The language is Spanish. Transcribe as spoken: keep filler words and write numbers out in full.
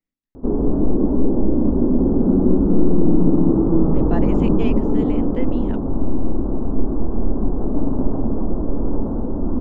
Me parece excelente, mija.